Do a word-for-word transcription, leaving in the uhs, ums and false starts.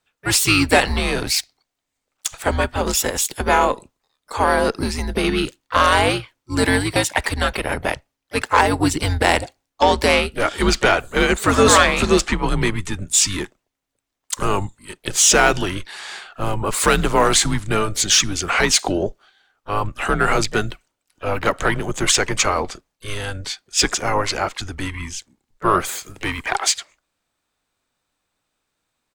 received that news from my publicist about Cara losing the baby, I literally, guys, I could not get out of bed. Like, I was in bed all day. Yeah, it was bad. And for those right. for those people who maybe didn't see it, um, it's sadly um, a friend of ours who we've known since she was in high school. Um, her and her husband uh, got pregnant with their second child, and six hours after the baby's birth, the baby passed.